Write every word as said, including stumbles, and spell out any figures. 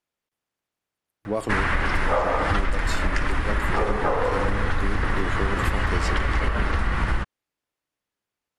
Warlow est active de plateforme, de horror fantasy.